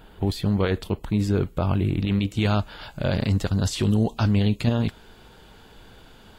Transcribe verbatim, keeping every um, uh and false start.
Aussi, on va être prise par les, les médias euh, internationaux américains.